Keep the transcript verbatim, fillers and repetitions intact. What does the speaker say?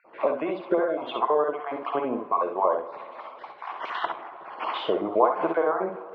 And these bearings are hard to clean, by the way. So you wipe the bearing,